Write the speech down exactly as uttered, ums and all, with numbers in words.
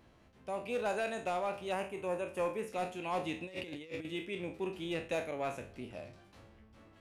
तौकीर राजा ने दावा किया है कि दो हज़ार चौबीस का चुनाव जीतने के लिए बीजेपी नूपुर की हत्या करवा सकती है।